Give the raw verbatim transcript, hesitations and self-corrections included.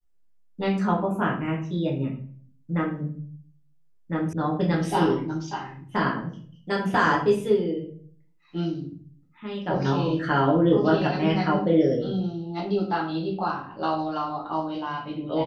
งั้นเขาก็ฝากหน้าที่อันเนี่ยนำนำน้องเป็นนำสื่อนำสารนำสารสารนำสารไปสื่ออืมให้กับโอเคน้องเขาหรืโอเคอว่ากับงั้นงั้นแม่เขาไปเลย อืมงั้นดิวตามนี้ดีกว่าเราเราเอาเวลาไปดูแล